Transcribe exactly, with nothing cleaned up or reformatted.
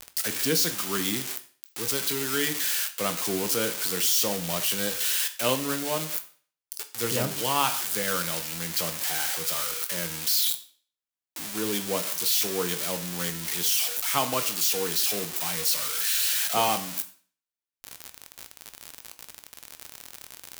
I disagree with it to a degree, but I'm cool with it because there's so much in it. Elden Ring one, there's yeah. a lot there in Elden Ring to unpack with art, and really what the story of Elden Ring is, how much of the story is told by its art. Um,